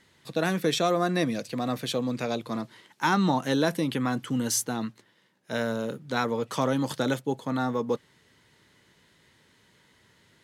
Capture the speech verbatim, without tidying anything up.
خاطر همین فشار به من نمیاد که منم فشار منتقل کنم. اما علت این که من تونستم در واقع کارهای مختلف بکنم و با